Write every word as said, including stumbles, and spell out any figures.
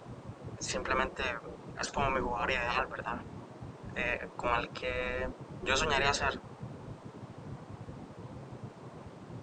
simplemente es como mi jugador ideal, ¿verdad? Eh, con el que yo soñaría ser.